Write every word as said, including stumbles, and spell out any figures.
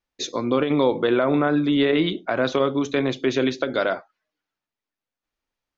Ondorengo belaunaldiei arazoak uzten espezialistak gara.